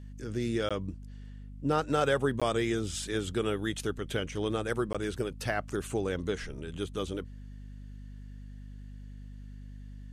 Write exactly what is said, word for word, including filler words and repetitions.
the um, not not everybody is, is going to reach their potential, and not everybody is going to tap their full ambition. It just doesn't.